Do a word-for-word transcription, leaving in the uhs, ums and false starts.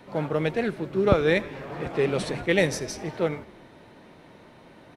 comprometer el futuro de este, los esquelenses. Esto